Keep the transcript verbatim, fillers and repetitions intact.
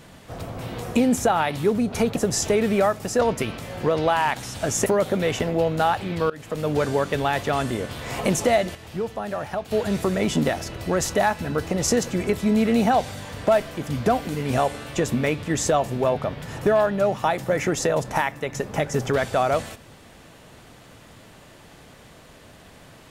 Inside, you'll be taking some state-of-the-art facility. Relax, a for a commission will not emerge from the woodwork and latch onto you. Instead, you'll find our helpful information desk, where a staff member can assist you if you need any help. But if you don't need any help, just make yourself welcome. There are no high-pressure sales tactics at Texas Direct Auto.